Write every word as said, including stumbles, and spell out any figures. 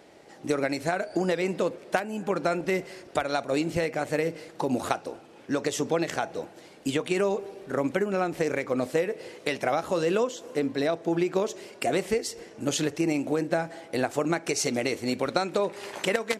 de organizar un evento tan importante para la provincia de Cáceres como Jato, lo que supone Jato. Y yo quiero romper una lanza y reconocer el trabajo de los empleados públicos que a veces no se les tiene en cuenta en la forma que se merecen. Y, por tanto, creo que